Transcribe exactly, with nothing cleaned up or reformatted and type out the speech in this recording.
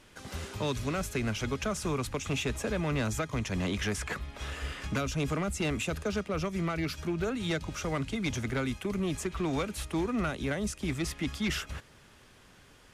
O dwunastej naszego czasu rozpocznie się ceremonia zakończenia igrzysk. Dalsze informacje. Siatkarze plażowi Mariusz Prudel i Jakub Szałankiewicz wygrali turniej cyklu World Tour na irańskiej wyspie Kisz.